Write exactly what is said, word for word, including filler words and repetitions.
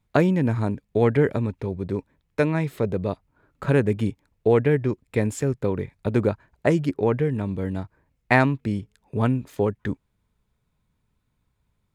ꯑꯩꯅ ꯅꯍꯥꯟ ꯑꯣꯔꯗꯔ ꯑꯃ ꯇꯧꯕꯗꯨ ꯇꯉꯥꯏꯐꯗꯕ ꯈꯔꯗꯒꯤ ꯑꯣꯔꯗꯔꯗꯨ ꯀꯦꯟꯁꯦꯜ ꯇꯧꯔꯦ ꯑꯗꯨꯒ ꯑꯩꯒꯤ ꯑꯣꯔꯗꯔ ꯅꯝꯕꯔꯅ M P one four two